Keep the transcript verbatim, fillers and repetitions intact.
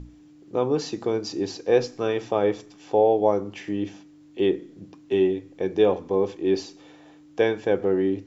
Number Sequence is S nine five four one three eight A and date of birth is ten February